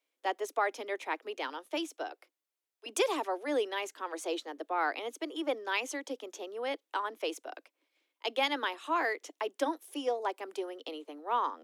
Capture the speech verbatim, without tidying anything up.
that this bartender tracked me down on Facebook. We did have a really nice conversation at the bar, and it's been even nicer to continue it on Facebook. Again, in my heart, I don't feel like I'm doing anything wrong.